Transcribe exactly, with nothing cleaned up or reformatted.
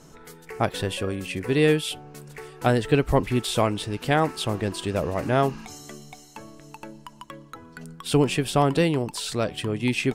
access your YouTube videos, and it's going to prompt you to sign into the account, so I'm going to do that right now. So once you've signed in, you want to select your YouTube